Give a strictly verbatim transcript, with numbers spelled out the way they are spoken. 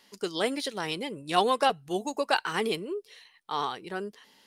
그 랭귀지 라인은 영어가 모국어가 아닌 어 이런